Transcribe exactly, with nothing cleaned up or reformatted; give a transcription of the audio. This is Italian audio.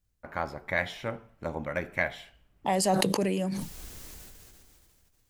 a casa cash, la comprerei cash. Eh, esatto, pure io.